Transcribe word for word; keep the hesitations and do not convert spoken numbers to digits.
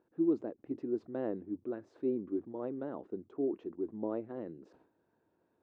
Who was that pitiless man who blasphemed with my mouth and tortured with my hands?